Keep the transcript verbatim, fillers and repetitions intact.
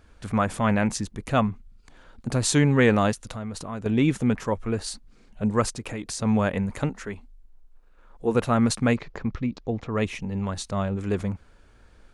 of my finances become, that I soon realised that I must either leave the metropolis and rusticate somewhere in the country, or that I must make a complete alteration in my style of living.